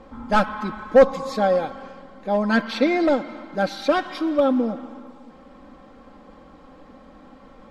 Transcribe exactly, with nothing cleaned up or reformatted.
dati poticaja kao načela da sačuvamo